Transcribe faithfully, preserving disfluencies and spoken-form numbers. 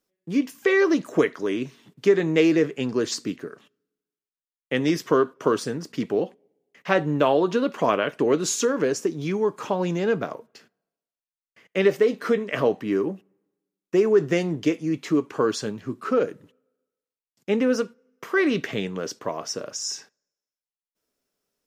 you'd fairly quickly get a native English speaker. And these per- persons, people, had knowledge of the product or the service that you were calling in about. And if they couldn't help you, they would then get you to a person who could. And it was a pretty painless process.